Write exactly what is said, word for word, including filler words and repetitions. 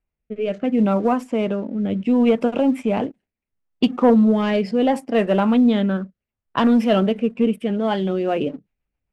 ese día cayó un aguacero, una lluvia torrencial, y como a eso de las tres de la mañana anunciaron de que Cristian Nodal no iba a ir.